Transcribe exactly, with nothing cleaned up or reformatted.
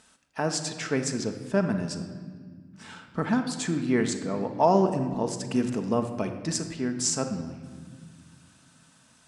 As to traces of feminism, perhaps two years ago, all impulse to give the love bite disappeared suddenly.